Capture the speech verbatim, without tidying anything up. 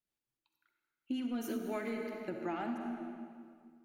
He was awarded the Bronze